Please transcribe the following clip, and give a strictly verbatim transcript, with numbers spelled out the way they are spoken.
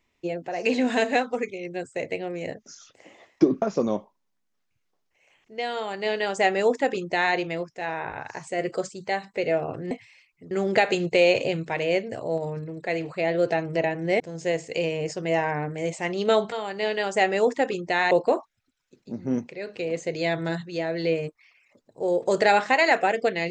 bien para que lo haga porque no sé, tengo miedo. ¿Tú estás o no? No, no, no, o sea, me gusta pintar y me gusta hacer cositas, pero n- nunca pinté en pared o nunca dibujé algo tan grande, entonces eh, eso me da, me desanima un poco. No, no, no, o sea, me gusta pintar poco y Ujú. creo que sería más viable o, o trabajar a la par con alguien